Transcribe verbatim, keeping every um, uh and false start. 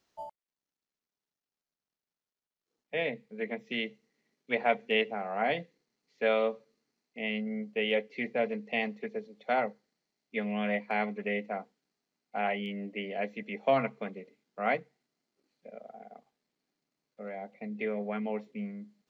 Okay, as you can see, we have data, right? So in the year two thousand ten, two thousand twelve, you only have the data uh, in the I C P Horner quantity, right? So, uh, sorry, I can do one more thing